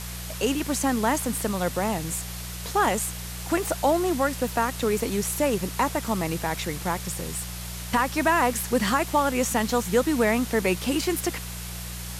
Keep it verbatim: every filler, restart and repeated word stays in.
eighty percent less than similar brands. Plus, Quince only works with factories that use safe and ethical manufacturing practices. Pack your bags with high-quality essentials you'll be wearing for vacations to come.